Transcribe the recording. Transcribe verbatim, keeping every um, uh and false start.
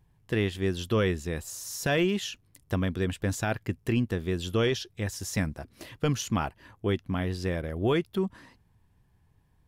três vezes dois é seis. Também podemos pensar que trinta vezes dois é sessenta. Vamos somar. oito mais zero é oito.